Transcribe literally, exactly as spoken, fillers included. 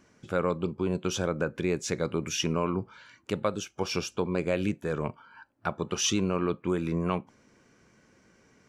συμφερόντων που είναι το σαράντα τρία τοις εκατό του συνόλου και πάντως ποσοστό μεγαλύτερο από το σύνολο του ελληνικού